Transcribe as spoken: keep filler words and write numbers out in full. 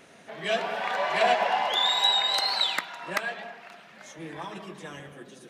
You good? Good? Good? Sweet. I want to keep John here for just a